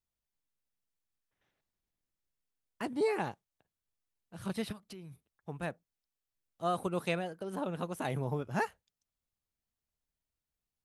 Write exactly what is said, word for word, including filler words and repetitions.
อันเนี้ยเขาจะช็อกจริงผมแบบเออคุณโอเคไหมก็สักพักเขาก็ใส่หัวผมแบบฮะ